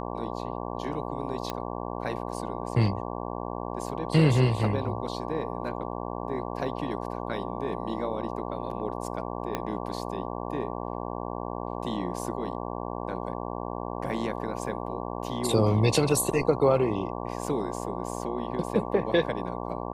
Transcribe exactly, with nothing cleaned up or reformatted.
のいち、じゅうろくぶんのいちか回復するんですよ。うん、でそれプラス食べ残しで、なんかで耐久力高いんで身代わりとか守り使ってループしていってっていうすごいなんか害悪な戦法 ティーオー そうめちゃめちゃ性格悪いそうですそうですそういう戦法ばっかりなんか